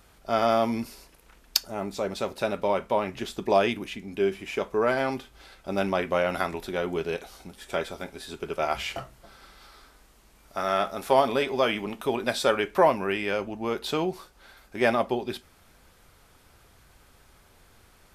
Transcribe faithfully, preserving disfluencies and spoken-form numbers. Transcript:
um, and save myself a tenner by buying just the blade, which you can do if you shop around, and then made my own handle to go with it. In this case I think this is a bit of ash. Uh, and finally, although you wouldn't call it necessarily a primary uh, woodwork tool, again I bought this